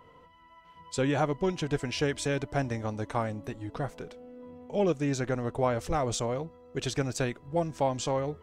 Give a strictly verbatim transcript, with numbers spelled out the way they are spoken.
So you have a bunch of different shapes here depending on the kind that you crafted. All of these are going to require flower soil, which is going to take one farm soil,